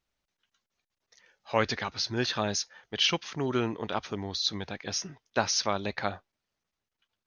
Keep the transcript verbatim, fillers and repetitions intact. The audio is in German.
Heute gab es Milchreis mit Schupfnudeln und Apfelmus zum Mittagessen. Das war lecker.